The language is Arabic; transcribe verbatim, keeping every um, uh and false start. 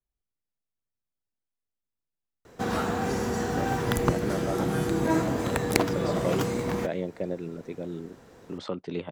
ايا كان النتيجه اللي وصلت ليها.